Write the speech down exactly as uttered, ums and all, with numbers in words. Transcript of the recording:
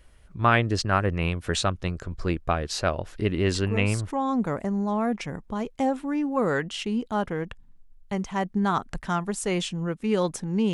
Mind is not a name for something complete by itself. It is a name stronger and larger by every word she uttered. And had not the conversation revealed to me